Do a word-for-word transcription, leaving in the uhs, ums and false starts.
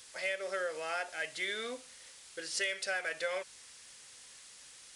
handle her a lot. I do, but at the same time I don't.